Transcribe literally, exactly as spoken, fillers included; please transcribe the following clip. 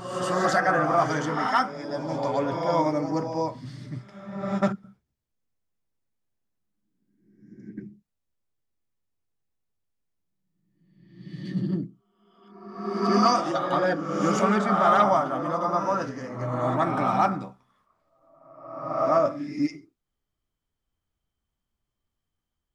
Solo sacar el brazo de ese me cago y le monto con el pego con el cuerpo. Sí, no, a ver, yo solo ir sin paraguas. A mí lo que me jode es que, que me los van clavando. Claro, y...